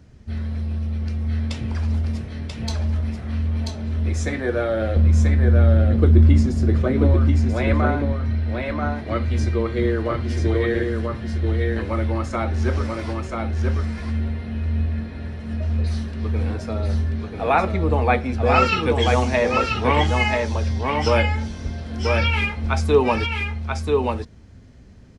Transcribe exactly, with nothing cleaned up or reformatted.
They say that uh, they say that uh, put the pieces to the claymore, put the pieces landmine, to the landmine. One piece to go here, one piece to go here, one piece to go here, and one to go inside the zipper, one to go inside the zipper. Looking inside. Looking a lot inside. of people don't like these bags because don't they, like don't have much room. They don't have much room. But but I still want to. I still want to.